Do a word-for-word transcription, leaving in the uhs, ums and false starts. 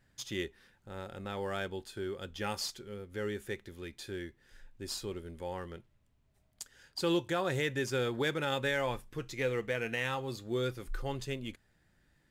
last year, uh, and they were able to adjust uh, very effectively to this sort of environment. So look, go ahead. There's a webinar there. I've put together about an hour's worth of content. You